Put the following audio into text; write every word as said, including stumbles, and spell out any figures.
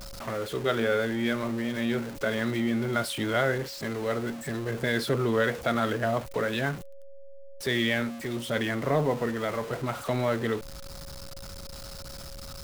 mejorar su calidad de vida, más bien ellos estarían viviendo en las ciudades en lugar de, en vez de esos lugares tan alejados por allá. Seguirían y usarían ropa porque la ropa es más cómoda que lo